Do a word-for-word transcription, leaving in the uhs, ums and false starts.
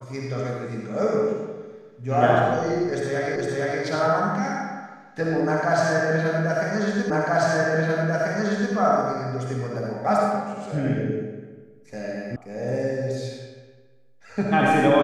ciento veinticinco euros. Yo ahora estoy, estoy, aquí, estoy aquí en Salamanca, tengo una casa de tres habitaciones, estoy, una casa de tres habitaciones, estoy pagando quinientos cincuenta con gastos. O sea, mm. que, que es... Ah, sí, luego